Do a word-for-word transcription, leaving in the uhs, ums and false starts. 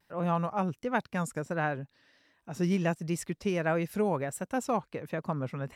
Och jag har nog alltid varit ganska sådär, alltså gillat att diskutera och ifrågasätta saker. För jag kommer från ett